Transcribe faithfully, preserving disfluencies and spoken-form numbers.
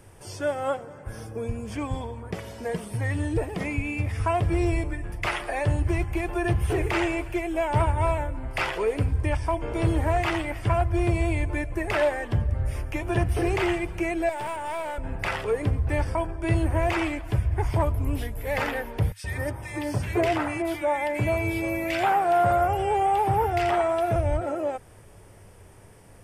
ونجومك نزلها هي حبيبة قلبي كبرت فيك العام، وانت حب الهي حبيبة قلبي كبرت فيك العام، وانت حب الهي حضنك انا شفت الدم بعينيا.